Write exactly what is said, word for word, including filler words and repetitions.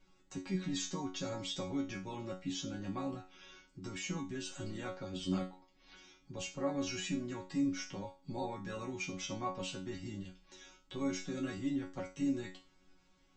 Таких листов тягом стагоддя було написано немало, да ўсё без аніякага знаку. Бо справа зусім не ў тым, што мова беларусаў сама па сабе гіне. Тое, што яна гіне, партыйныя